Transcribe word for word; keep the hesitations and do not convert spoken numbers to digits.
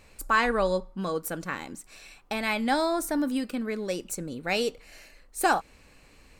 spiral mode sometimes. And I know some of you can relate to me, right? So